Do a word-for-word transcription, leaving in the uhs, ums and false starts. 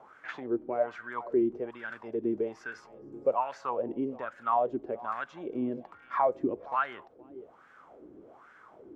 actually requires real creativity on a day-to-day basis, but also an in-depth knowledge of technology and how to apply it